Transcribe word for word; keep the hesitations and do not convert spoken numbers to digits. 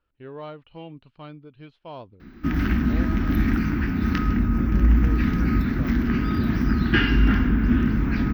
He arrived home to find that his father,